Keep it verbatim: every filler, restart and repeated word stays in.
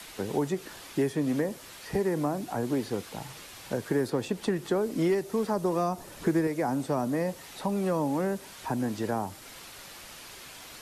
오직 예수님의 세례만 알고 있었다. 그래서 십칠 절 이에 두 사도가 그들에게 안수하매 성령을 받는지라.